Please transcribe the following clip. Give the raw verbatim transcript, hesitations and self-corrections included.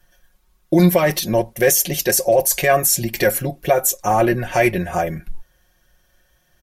Unweit nordwestlich des Ortskerns liegt der Flugplatz Aalen-Heidenheim.